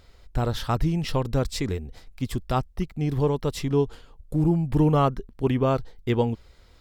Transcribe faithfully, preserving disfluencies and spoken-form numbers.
তাঁরা স্বাধীন সর্দার ছিলেন, কিছু তাত্ত্বিক নির্ভরতা ছিল কুরুম্ব্রুনাদ পরিবার এবং